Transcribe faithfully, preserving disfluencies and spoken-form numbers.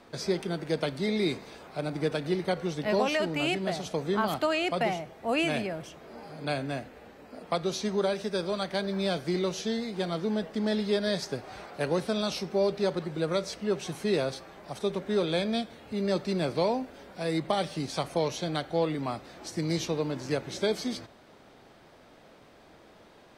Εσύ και να την καταγγείλει, να την καταγγείλει κάποιος δικός Εγώ σου, λέω να μπει μέσα στο βήμα. Αυτό είπε Πάντως, ο ίδιος. Ναι, ναι. ναι. Πάντως σίγουρα έρχεται εδώ να κάνει μια δήλωση για να δούμε τι μέλη γενέστε. Εγώ ήθελα να σου πω ότι από την πλευρά της πλειοψηφίας αυτό το οποίο λένε είναι ότι είναι εδώ. Ε, υπάρχει σαφώς ένα κόλλημα στην είσοδο με τις διαπιστεύσεις.